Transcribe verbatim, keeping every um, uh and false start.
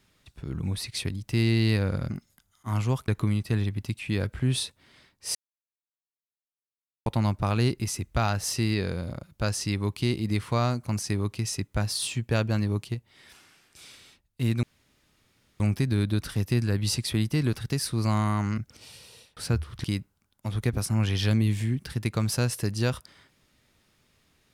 l'homosexualité, euh, un jour que la communauté L G B T Q I A plus, c'est important d'en parler et c'est pas assez, euh, pas assez évoqué. Et des fois, quand c'est évoqué, c'est pas super bien évoqué. Et donc, volonté de, de traiter de la bisexualité, de le traiter sous un... Tout ça, tout qui est, en tout cas, personnellement, j'ai jamais vu traiter comme ça, c'est-à-dire